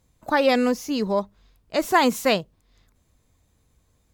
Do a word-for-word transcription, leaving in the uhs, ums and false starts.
kwaye no sii hɔ esan sɛ